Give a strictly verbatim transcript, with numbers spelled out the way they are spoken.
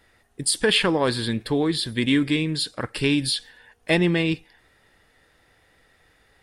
It specializes in toys, video games, arcades, anime,